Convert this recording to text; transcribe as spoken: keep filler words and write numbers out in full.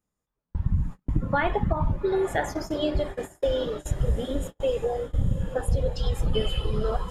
Why the populace associated with sales to these pagan festivities is not